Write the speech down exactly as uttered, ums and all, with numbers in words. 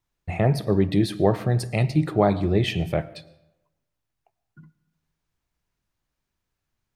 Enhance or reduce warfarin's anticoagulation effect.